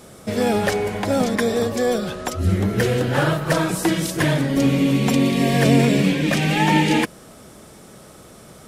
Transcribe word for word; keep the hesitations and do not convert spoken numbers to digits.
You will love consistently.